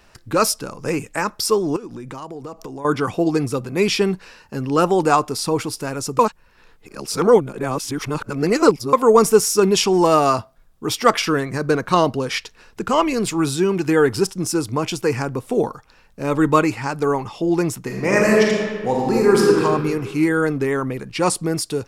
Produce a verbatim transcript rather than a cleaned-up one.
Gusto, they absolutely gobbled up the larger holdings of the nation and leveled out the social status of the... However, once this initial uh, restructuring had been accomplished, the communes resumed their existences much as they had before. Everybody had their own holdings that they managed, while the leaders of the commune here and there made adjustments to